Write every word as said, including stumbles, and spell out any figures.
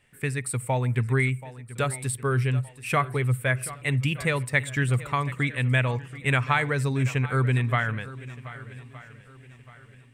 physics of falling debris, dust dispersion, shockwave effects, and detailed textures of concrete and metal in a high-resolution urban environment.